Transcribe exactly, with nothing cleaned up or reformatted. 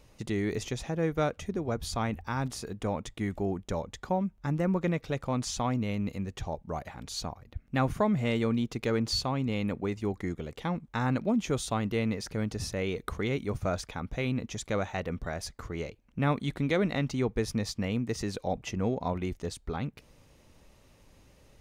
to do is just head over to the website ads dot google dot com, and then we're going to click on sign in in the top right hand side. Now from here you'll need to go and sign in with your Google account, and once you're signed in it's going to say create your first campaign. Just go ahead and press create. Now you can go and enter your business name. This is optional, I'll leave this blank.